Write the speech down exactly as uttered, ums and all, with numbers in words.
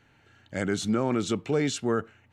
and is known as a place where